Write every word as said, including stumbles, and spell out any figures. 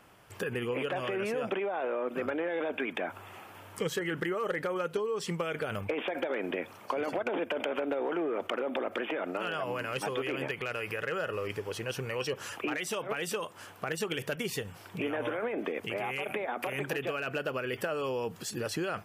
del gobierno. Está cedido en privado, de ah. manera gratuita. O sea que el privado recauda todo sin pagar canon. Exactamente. Con lo cual no se están tratando de boludos, perdón por la expresión, ¿no? No, no, bueno, eso obviamente, claro, hay que reverlo, ¿viste? Pues si no es un negocio. Para y, eso, para eso, para eso que le estaticen. Y digamos, naturalmente. Y que, aparte, aparte que entre escucha, toda la plata para el Estado, la ciudad.